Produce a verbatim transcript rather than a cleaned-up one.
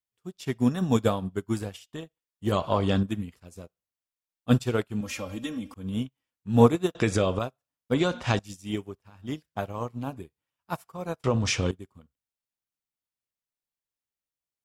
تو چگونه مدام به گذشته یا آینده می‌خزد؟ آنچه را که مشاهده می‌کنی مورد قضاوت و یا تجزیه و تحلیل قرار نده. افکارت را مشاهده کن.